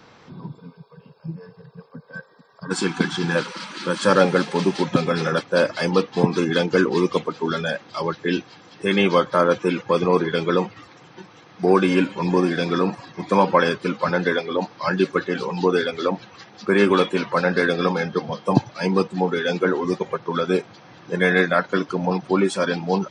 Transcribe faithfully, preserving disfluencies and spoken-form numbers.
உத்தரவின்படி அங்கீகரிக்கப்பட்ட அரசியல் கட்சியினர் பிரச்சாரங்கள் பொதுக்கூட்டங்கள் நடத்த ஐம்பத்தி மூன்று இடங்கள் ஒதுக்கப்பட்டுள்ளன. அவற்றில் தேனி வட்டாரத்தில் பதினோரு இடங்களும், போடியில் ஒன்பது இடங்களும், உத்தமபாளையத்தில் பன்னெண்டு இடங்களும், ஆண்டிப்பட்டியில் ஒன்பது இடங்களும், பெரியகுளத்தில் பன்னெண்டு இடங்களும் என்று மொத்தம் ஐம்பத்தி மூன்று இடங்கள் ஒதுக்கப்பட்டுள்ளது. இரண்டு நாட்களுக்கு முன் போலீசாரின் முன்